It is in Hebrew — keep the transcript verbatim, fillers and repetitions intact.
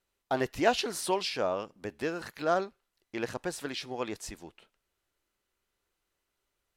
הנטייה של סולשר בדרך כלל היא לחפש ולשמור על יציבות.